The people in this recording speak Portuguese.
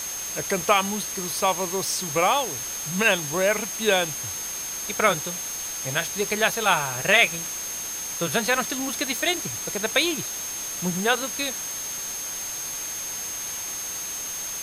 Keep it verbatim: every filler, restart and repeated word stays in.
a cantar a música do Salvador Sobral, mano, é arrepiante. E pronto, e nós podia calhar, sei lá, reggae. Todos os anos era um estilo de música diferente, para cada país. Muito melhor do que